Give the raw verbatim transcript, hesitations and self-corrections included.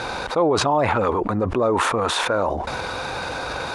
So was I, Herbert, when the blow first fell.